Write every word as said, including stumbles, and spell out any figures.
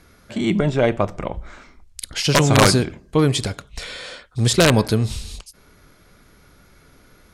I będzie iPad Pro. Szczerze mówiąc, powiem Ci tak. Myślałem o tym,